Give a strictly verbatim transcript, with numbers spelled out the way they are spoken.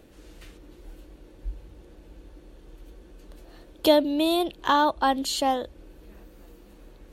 Ka min au an hrelh.